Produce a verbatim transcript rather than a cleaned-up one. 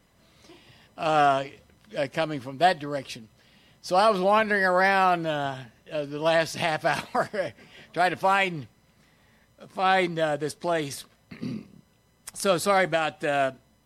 uh, uh, coming from that direction. So I was wandering around uh, uh, the last half hour trying to find find uh, this place. So sorry about uh,